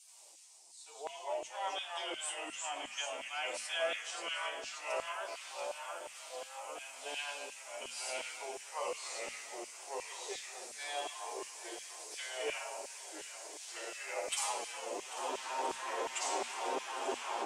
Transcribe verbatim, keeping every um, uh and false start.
So what we're trying to do is we're trying to get a nice edge around the jar, and then a vertical post. Yeah.